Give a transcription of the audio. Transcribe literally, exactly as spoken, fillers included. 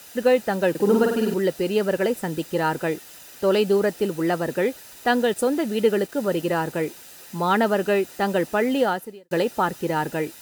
இவர்கள் தங்கள் குடும்பத்தில் உள்ள பெரியவர்களை சந்திக்கிறார்கள். தொலைதூரத்தில் உள்ளவர்கள் தங்கள் சொந்த வீடுகளுக்கு வருகிறார்கள். மாணவர்கள் தங்கள் பள்ளி ஆசிரியர்களை பார்க்கிறார்கள்.